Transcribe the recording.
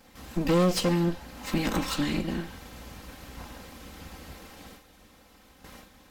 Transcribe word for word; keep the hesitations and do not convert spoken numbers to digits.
een beetje van je afglijden.